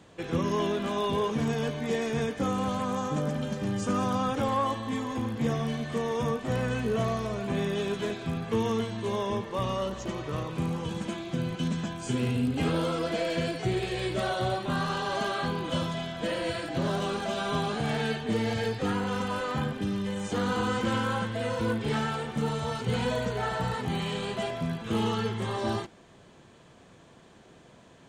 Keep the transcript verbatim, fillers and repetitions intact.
Dono e pietà, sarò più bianco della neve col tuo bacio d'amore. Signore, ti domando perdono e pietà, sarà più bianco della neve col tuo